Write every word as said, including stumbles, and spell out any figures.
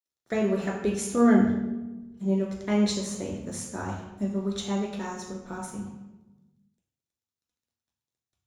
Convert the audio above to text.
Then we have Big Storm, and he looked anxiously at the sky over which heavy clouds were passing.